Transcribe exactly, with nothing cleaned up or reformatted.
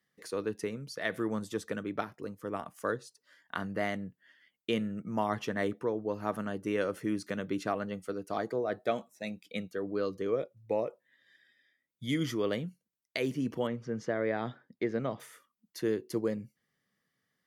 other teams. Everyone's just going to be battling for that first. And then in March and April, we'll have an idea of who's going to be challenging for the title. I don't think Inter will do it, but usually eighty points in Serie A is enough to, to win